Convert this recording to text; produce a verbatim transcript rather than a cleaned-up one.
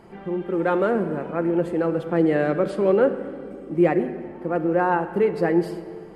Un programa de Ràdio Nacional d'Espanya a Barcelona, diari, que va durar tretze anys